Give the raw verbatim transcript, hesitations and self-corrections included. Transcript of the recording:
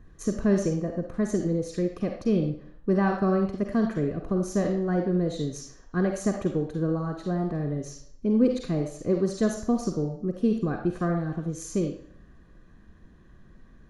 supposing that the present ministry kept in, without going to the country, upon certain labour measures unacceptable to the large landowners, in which case it was just possible Macheath might be thrown out of his seat.